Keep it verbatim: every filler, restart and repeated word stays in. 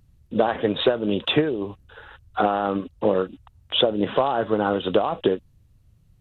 back in seventy-two um, or seventy-five when I was adopted,